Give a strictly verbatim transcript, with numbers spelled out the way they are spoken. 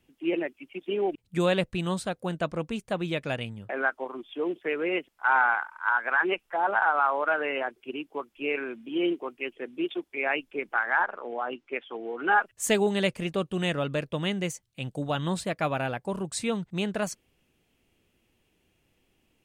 tiene adquisitivo. Joel Espinosa, cuentapropista villaclareño. La corrupción se ve a, a gran escala a la hora de adquirir cualquier bien, cualquier servicio que hay que pagar o hay que sobornar. Según el escritor tunero Alberto Méndez, en Cuba no se acabará la corrupción mientras